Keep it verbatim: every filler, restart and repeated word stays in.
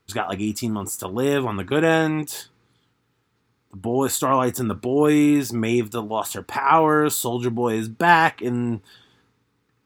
He's got like eighteen months to live on the good end. The boy, Starlight's in the boys. Maeve lost her powers. Soldier Boy is back. And